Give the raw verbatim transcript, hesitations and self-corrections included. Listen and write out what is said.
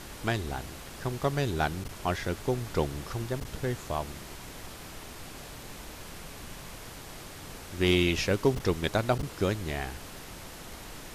Máy lạnh, không có máy lạnh, họ sợ côn trùng, không dám thuê phòng. Vì sợ côn trùng người ta đóng cửa nhà.